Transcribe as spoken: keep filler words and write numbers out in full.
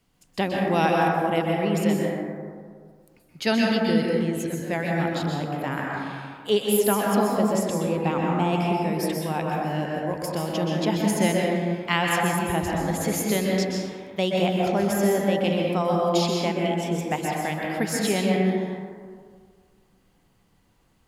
don't work for whatever reason. Johnny Be Good is very much like that. It starts off as a story about Meg, who goes to work for the rock star Johnny Jefferson as his personal assistant. They get closer, they get involved. She then meets his best friend Christian.